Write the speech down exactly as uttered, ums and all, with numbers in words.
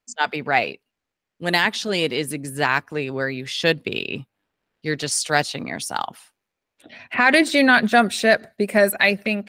not be right. When actually it is exactly where you should be. You're just stretching yourself. How did you not jump ship? Because I think